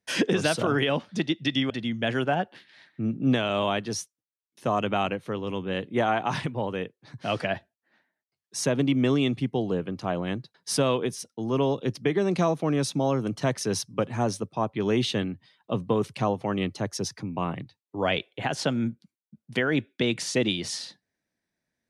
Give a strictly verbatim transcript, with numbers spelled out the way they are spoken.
Is that so. for real? Did you, did you, did you measure that? No, I just thought about it for a little bit. Yeah, I eyeballed it. Okay. seventy million people live in Thailand. So it's a little, it's bigger than California, smaller than Texas, but has the population of both California and Texas combined. Right. It has some very big cities.